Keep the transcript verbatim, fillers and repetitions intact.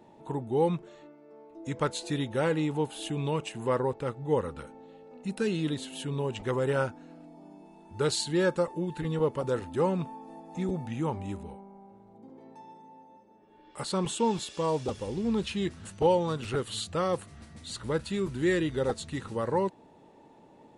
кругом и подстерегали его всю ночь в воротах города, и таились всю ночь, говоря: «До света утреннего подождем и убьем его». А Самсон спал до полуночи, в полночь же встав, схватил двери городских ворот